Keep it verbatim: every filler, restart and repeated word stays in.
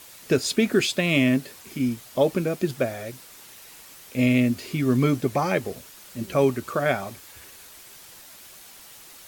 the speaker stand, he opened up his bag and he removed a Bible and told the crowd,